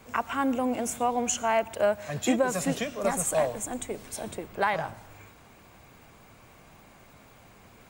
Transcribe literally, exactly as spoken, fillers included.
Abhandlungen ins Forum schreibt. Äh, ein Typ? Über ist das ein Typ oder ja, ist das eine Frau? Das ist ein Typ, das ist ein Typ, leider.